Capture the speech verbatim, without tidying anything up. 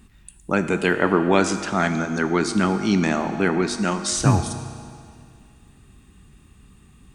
Like that there ever was a time then there was no email, there was no cell phone.